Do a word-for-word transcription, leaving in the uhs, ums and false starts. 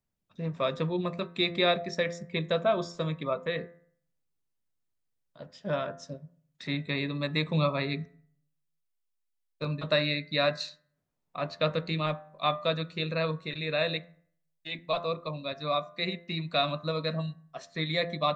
अरे वाह, जब वो मतलब के के आर की साइड से खेलता था उस समय की बात है। अच्छा अच्छा। ठीक है, ये तो मैं देखूंगा भाई। एकदम बताइए कि आज आज का तो टीम आप आपका जो खेल रहा है वो खेल ही रहा है, लेकिन एक बात और कहूंगा, जो आपके ही टीम का मतलब, अगर हम ऑस्ट्रेलिया की बात